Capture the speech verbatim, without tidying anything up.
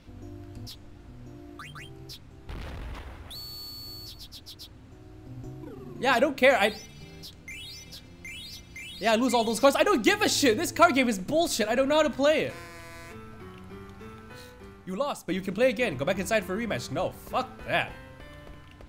Yeah, I don't care. I... Yeah, I lose all those cards. I don't give a shit. This card game is bullshit. I don't know how to play it. You lost, but you can play again. Go back inside for a rematch. No, fuck that.